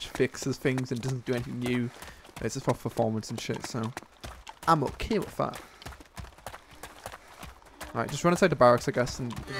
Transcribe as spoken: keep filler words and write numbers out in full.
fixes things and doesn't do anything new. It's just for performance and shit, so I'm okay with that. Alright, just run inside the barracks, I guess, and